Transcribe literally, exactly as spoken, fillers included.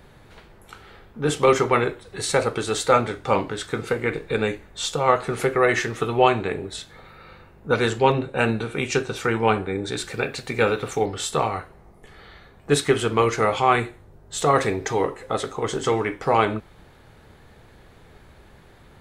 This motor, when it is set up as a standard pump, is configured in a star configuration for the windings. That is, one end of each of the three windings is connected together to form a star. This gives a motor a high starting torque, as of course it's already primed.